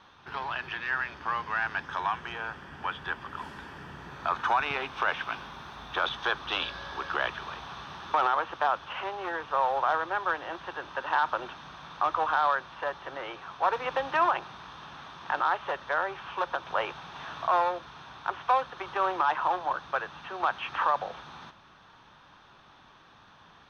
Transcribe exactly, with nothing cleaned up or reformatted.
The engineering program at Columbia was difficult. Of twenty-eight freshmen, just fifteen would graduate. When I was about ten years old, I remember an incident that happened. Uncle Howard said to me, "What have you been doing?" And I said very flippantly, "Oh, I'm supposed to be doing my homework, but it's too much trouble."